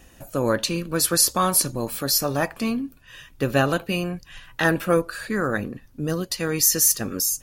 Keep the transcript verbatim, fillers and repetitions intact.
Authority was responsible for selecting, developing, and procuring military systems